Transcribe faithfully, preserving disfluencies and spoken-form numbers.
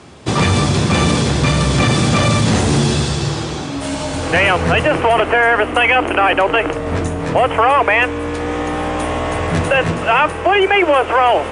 Damn, they just want to tear everything up tonight, don't they? What's wrong, man? That's, uh, what do you mean what's wrong?